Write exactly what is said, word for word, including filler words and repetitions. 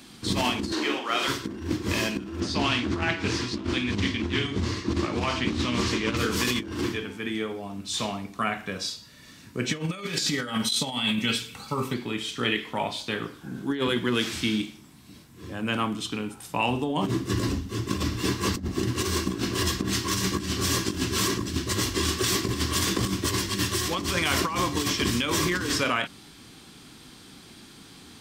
sawing skill rather, and sawing practice is something that you can do by watching some of the other videos. We did a video on sawing practice. But you'll notice here I'm sawing just perfectly straight across there. Really, really key. And then I'm just going to follow the line. One thing I probably should note here is that I